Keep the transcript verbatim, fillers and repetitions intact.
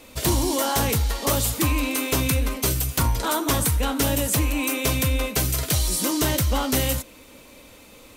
Tu ai o shpirt, ama s'ka mërzit, zumet pa me